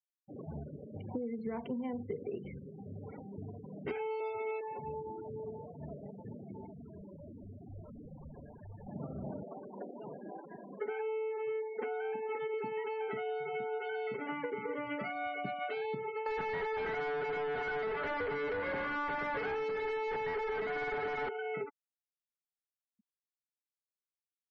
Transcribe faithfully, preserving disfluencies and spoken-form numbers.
Here's Rockingham City.